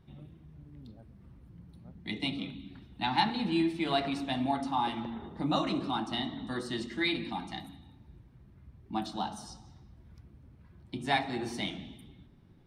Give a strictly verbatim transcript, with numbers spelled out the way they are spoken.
Great, thank you. Now, how many of you feel like you spend more time promoting content versus creating content? Much less. Exactly the same.